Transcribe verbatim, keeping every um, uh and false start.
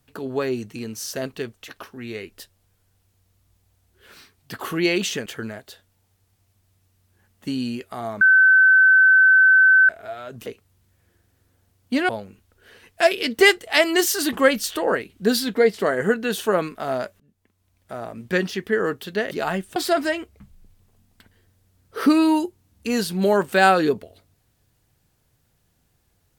away the incentive to create. The creation internet, the um, uh, they, you know, it did, and this is a great story. This is a great story. I heard this from uh, um, Ben Shapiro today. I found something. Who is more valuable?